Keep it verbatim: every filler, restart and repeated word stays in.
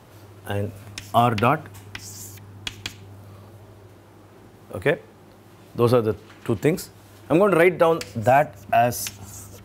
and r dot. Okay, those are the two things. I'm going to write down that as